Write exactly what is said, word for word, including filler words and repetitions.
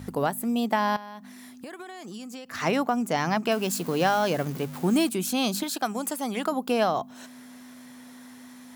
고맙습니다. 여러분은 이은지의 가요광장 함께하고 계시고요. 여러분들이 보내주신 실시간 문자사연 읽어볼게요.